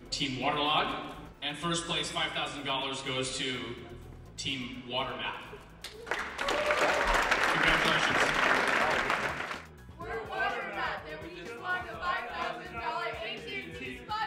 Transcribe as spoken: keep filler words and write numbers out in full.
Team Waterlog. And first place, five thousand dollars goes to Team Watermap. Congratulations. We're Watermap, and we just won the five thousand dollars A T and T